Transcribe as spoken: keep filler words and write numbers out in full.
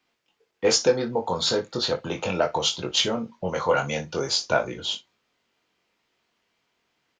Este mismo concepto se aplica en la construcción o mejoramiento de estadios.